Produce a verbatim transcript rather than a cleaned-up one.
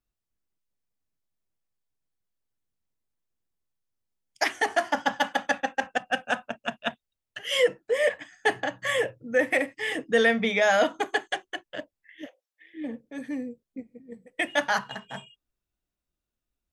De- del Envigado.